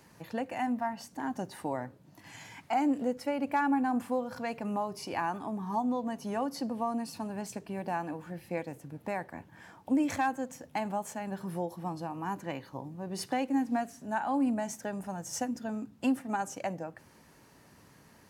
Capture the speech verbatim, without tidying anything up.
Eigenlijk en waar staat het voor? En de Tweede Kamer nam vorige week een motie aan om handel met Joodse bewoners van de westelijke Jordaan-oever verder te beperken. Om wie gaat het en wat zijn de gevolgen van zo'n maatregel? We bespreken het met Naomi Mestrum van het Centrum Informatie en Doc.